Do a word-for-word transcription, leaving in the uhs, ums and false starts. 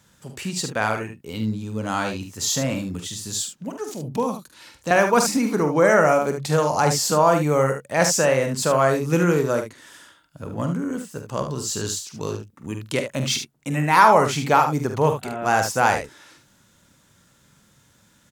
Well, Pete's About It and You and I Eat the Same, which is this wonderful book that I wasn't even aware of until I saw your essay. And so I literally like, I wonder if the publicist would, would get, and she, in an hour, she got me the book last night.